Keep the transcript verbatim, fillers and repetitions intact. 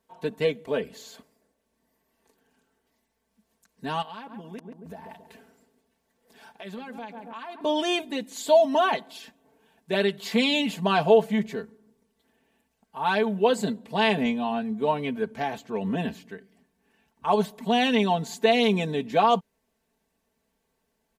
to take place. Now, I believe that. As a matter of fact, I believed it so much that it changed my whole future. I wasn't planning on going into the pastoral ministry. I was planning on staying in the job